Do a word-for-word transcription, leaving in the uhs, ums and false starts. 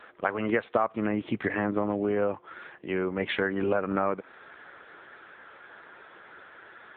Like when you get stopped, you know, you keep your hands on the wheel. You make sure you let them know that